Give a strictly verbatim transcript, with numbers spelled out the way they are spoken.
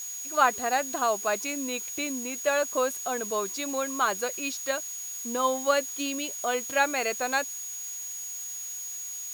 वाठारांत धांवपाची निखटी नितळ खोस अणभवची म्हूण म्हाजो इश्ट णव्वद किमी अल्ट्रा मॅरेथॉनांत